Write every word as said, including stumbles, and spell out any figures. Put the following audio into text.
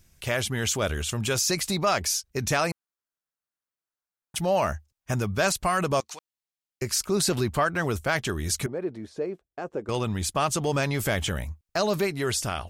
Cashmere sweaters from just sixty bucks. Italian much more. And the best part about exclusively partner with factories committed to safe, ethical, and responsible manufacturing. Elevate your style